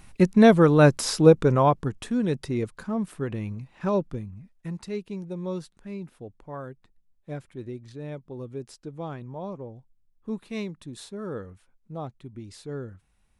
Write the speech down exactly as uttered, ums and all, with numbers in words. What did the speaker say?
It never lets slip an opportunity of comforting, helping, and taking the most painful part, after the example of its divine model, who came to serve, not to be served.